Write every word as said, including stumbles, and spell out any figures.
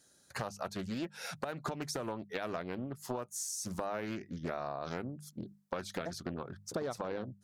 Podcast A T W beim Comic-Salon Erlangen vor zwei Jahren, weiß ich gar nicht so genau, zwei, Jahr. zwei Jahren.